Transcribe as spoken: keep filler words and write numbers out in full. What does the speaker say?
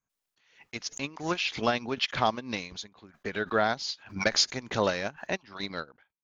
Its English language common names include bittergrass, Mexican calea, and dreamherb.